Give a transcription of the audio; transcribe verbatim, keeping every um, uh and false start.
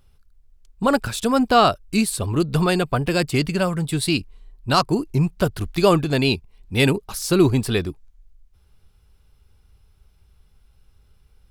మన కష్టమంతా ఈ సమృద్ధమైన పంటగా చేతికి రావడం చూసి నాకు ఇంత తృప్తిగా ఉంటుందని నేను అస్సలు ఊహించలేదు.